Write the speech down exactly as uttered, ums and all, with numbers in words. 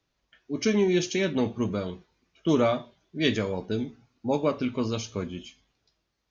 "Uczynił jeszcze jedną próbę, która, wiedział o tym, mogła tylko zaszkodzić."